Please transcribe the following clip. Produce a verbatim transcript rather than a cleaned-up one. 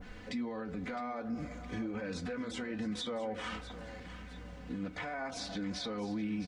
You are the God who has demonstrated himself in the past, and so we